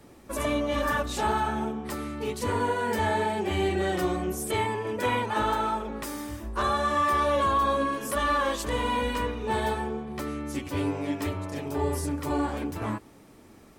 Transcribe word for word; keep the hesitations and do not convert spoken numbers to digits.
Singe Hauptschau, die Töne nehmen uns in den Arm. All unsere Stimmen, sie klingen mit dem Rosenchor im Plan.